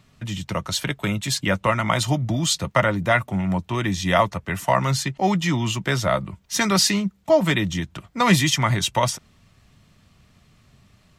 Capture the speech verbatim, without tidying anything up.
de trocas frequentes e a torna mais robusta para lidar com motores de alta performance ou de uso pesado. Sendo assim, qual o veredito? Não existe uma resposta